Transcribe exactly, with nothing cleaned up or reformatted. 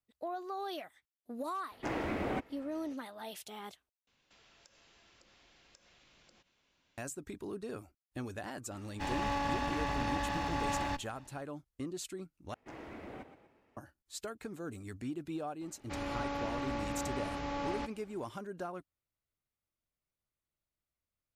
or a lawyer. Why? You ruined my life, Dad. As the people who do. And with ads on LinkedIn, you'll be able to reach people based on job title, industry, life. Start converting your B two B audience into high-quality leads today. We'll even give you a one hundred dollars